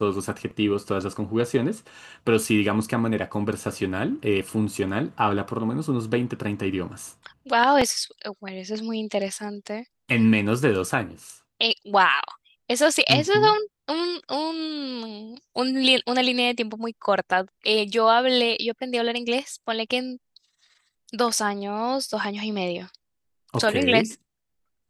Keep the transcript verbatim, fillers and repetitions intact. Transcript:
todos los adjetivos, todas las conjugaciones, pero sí digamos que a manera conversacional, eh, funcional, habla por lo menos unos veinte treinta idiomas Wow, eso es, eh, bueno, eso es muy interesante. en menos de dos años. Eh, wow, eso sí, eso es Ujú. un, un, un, un li- una línea de tiempo muy corta. Eh, yo hablé, yo aprendí a hablar inglés, ponle que en dos años, dos años y medio, Ok, solo inglés.